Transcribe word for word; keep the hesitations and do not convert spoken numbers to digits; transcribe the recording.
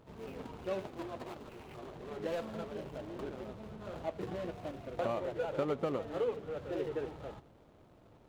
चलो चलो